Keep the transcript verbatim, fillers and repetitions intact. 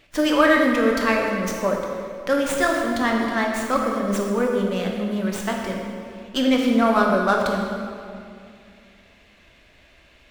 So he ordered him to retire from his court, though he still from time to time spoke of him as a worthy man whom he respected, even if he no longer loved him.